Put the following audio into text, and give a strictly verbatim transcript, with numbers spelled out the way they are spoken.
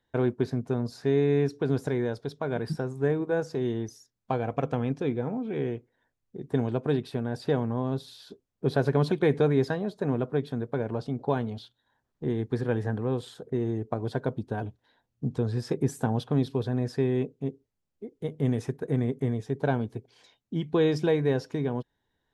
Claro, y pues entonces, pues nuestra idea es pues pagar estas deudas, es pagar apartamento, digamos. Eh, eh, tenemos la proyección hacia unos, o sea, sacamos el crédito a diez años, tenemos la proyección de pagarlo a cinco años, eh, pues realizando los eh, pagos a capital. Entonces, eh, estamos con mi esposa en ese, eh, eh, en ese, en e- en ese trámite. Y pues la idea es que, digamos,